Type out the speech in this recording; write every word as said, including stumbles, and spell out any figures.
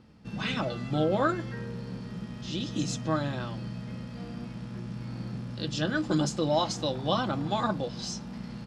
Wow, more? Jeez, Brown. Jennifer must have lost a lot of marbles.